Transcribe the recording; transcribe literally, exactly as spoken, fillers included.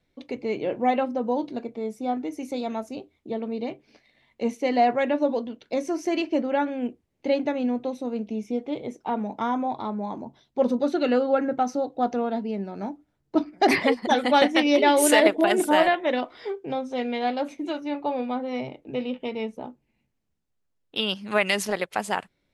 que te, Ride of the Boat, la que te decía antes, sí se llama así, ya lo miré. Este, la de Ride of the Boat, esas series que duran treinta minutos o veintisiete, es amo, amo, amo, amo. Por supuesto que luego igual me paso cuatro horas viendo, ¿no? Tal cual si viera una de Suele una pasar. hora, pero no sé, me da la sensación como más de, de ligereza. Y bueno, suele pasar.